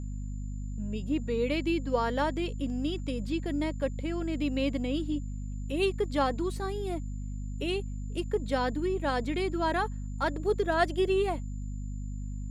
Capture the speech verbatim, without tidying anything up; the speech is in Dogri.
मिगी बेह्ड़े दी दोआला दे इन्नी तेजी कन्नै कट्ठे होने दी मेद नेईं ही! एह् इक जादू साहीं ऐ! एह् इक जादूई राजड़े द्वारा अद्भुत राजगीरी ऐ!